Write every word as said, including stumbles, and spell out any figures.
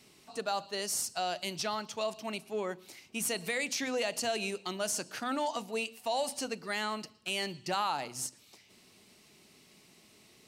About this uh, in John twelve twenty-four. He said, very truly I tell you, unless a kernel of wheat falls to the ground and dies,